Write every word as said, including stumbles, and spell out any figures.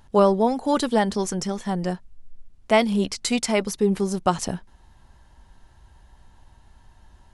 Boil one quart of lentils until tender. Then heat two tablespoonfuls of butter.